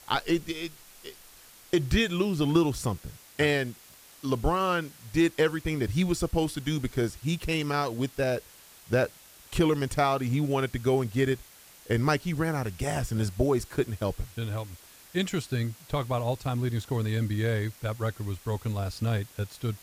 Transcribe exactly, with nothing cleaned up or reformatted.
I, it, it, it, it did lose a little something. And LeBron did everything that he was supposed to do because he came out with that that killer mentality. He wanted to go and get it. And, Mike, he ran out of gas, and his boys couldn't help him. Didn't help him. Interesting, talk about all-time leading scorer in the N B A. That record was broken last night. That stood